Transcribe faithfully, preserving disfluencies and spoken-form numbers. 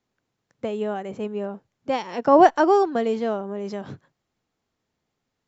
that year ah that same year that I got went I go Malaysia Malaysia